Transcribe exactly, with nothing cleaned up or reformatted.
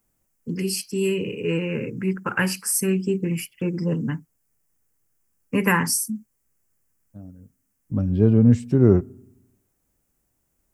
İlişkiyi e, büyük bir aşk, sevgiye dönüştürebilir mi? Ne dersin? Yani bence dönüştürür.